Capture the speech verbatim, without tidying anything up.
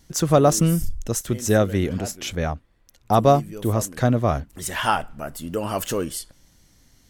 zu verlassen, das tut sehr weh und ist schwer. Aber du hast keine Wahl.